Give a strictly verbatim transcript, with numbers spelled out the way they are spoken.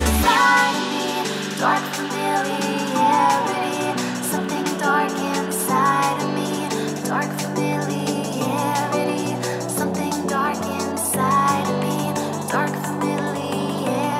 Dark familiarity, something dark inside of me. Dark familiarity, something dark inside of me. Dark familiarity.